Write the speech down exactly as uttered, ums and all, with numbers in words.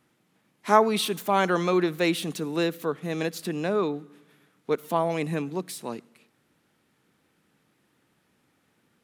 how we should find our motivation to live for him, and it's to know what following him looks like.